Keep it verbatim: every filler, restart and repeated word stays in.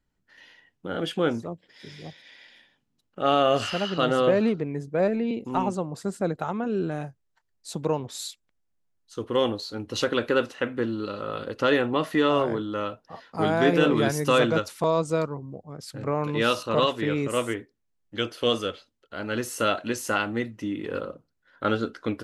ما مش مهم. بالظبط بالظبط. اه. بس انا بالنسبه انا. لي بالنسبه لي مم. اعظم مسلسل اتعمل آه، سوبرانوس. سوبرانوس، انت شكلك كده بتحب الايطاليان مافيا آه، وال آه، والبدل ايوه يعني ذا والستايل جاد ده. فازر، انت يا سوبرانوس، خرابي يا سكارفيس. خرابي. جود فازر. انا لسه لسه عمدي آه، انا كنت